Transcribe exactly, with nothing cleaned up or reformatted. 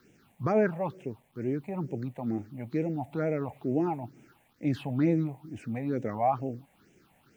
Va a haber rostros, pero yo quiero un poquito más. Yo quiero mostrar a los cubanos en su medio, en su medio de trabajo,